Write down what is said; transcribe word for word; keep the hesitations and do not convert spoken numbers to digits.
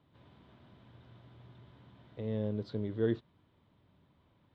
And it's going to be very